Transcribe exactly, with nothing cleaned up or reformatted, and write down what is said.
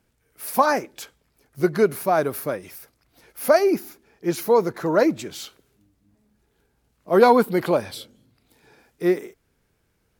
fight the good fight of faith. Faith is for the courageous. Are y'all with me, class? It,